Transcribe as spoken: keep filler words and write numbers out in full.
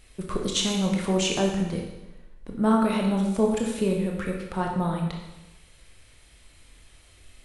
have put the chain on before she opened it, but Margaret had not a thought of fear in her preoccupied mind.